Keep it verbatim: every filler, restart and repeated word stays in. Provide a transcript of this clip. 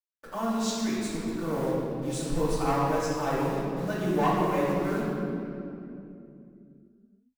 On the streets with the girl you suppose I'll rest idle and let you walk away from her?